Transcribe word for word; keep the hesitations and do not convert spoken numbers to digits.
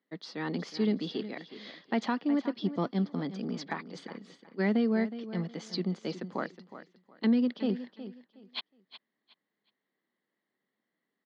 surrounding student behavior by talking with the people implementing these practices, where they work, and with the students they support. I'm Megan Cave.